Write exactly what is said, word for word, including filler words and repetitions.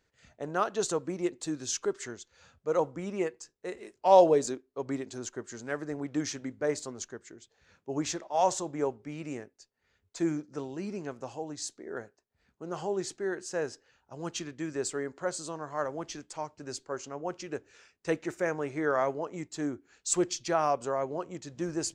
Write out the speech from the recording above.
And not just obedient to the Scriptures, but obedient, always obedient to the Scriptures. And everything we do should be based on the Scriptures. But we should also be obedient to the leading of the Holy Spirit. When the Holy Spirit says, I want you to do this, or He impresses on our heart, I want you to talk to this person, I want you to take your family here, or I want you to switch jobs, or I want you to do this